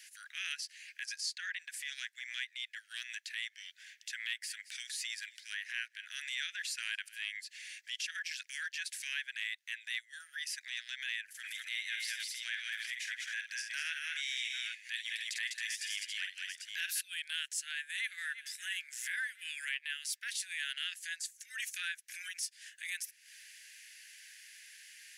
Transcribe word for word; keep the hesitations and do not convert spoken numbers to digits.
for us, as it's starting to feel like we might need to run the table to make some postseason play happen. On the other side of things, the Chargers are just five and eight, and they were recently eliminated from the A F C playoff picture. That does not mean that you can take this team lightly. Absolutely not, Cy. They are playing very well right now, especially on offense. forty-five points against